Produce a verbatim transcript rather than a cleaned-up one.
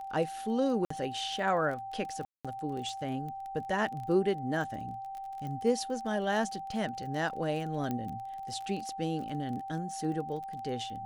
I flew with a shower of kicks upon the foolish thing, but that booted nothing. And this was my last attempt in that way in London, the streets being in an unsuitable condition.